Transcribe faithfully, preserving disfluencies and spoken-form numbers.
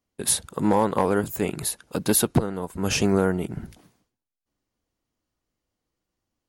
is, among other things, a discipline of machine learning.